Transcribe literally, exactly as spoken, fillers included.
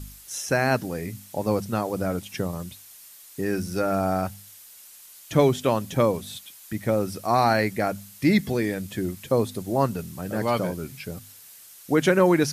sadly, although it's not without its charms, is uh, Toast on Toast, because I got deeply into Toast of London, my next television it. show, which I know we discussed.